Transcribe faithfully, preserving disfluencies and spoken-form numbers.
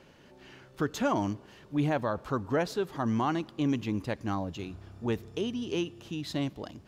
For tone, we have our progressive harmonic imaging technology with eighty-eight key sampling,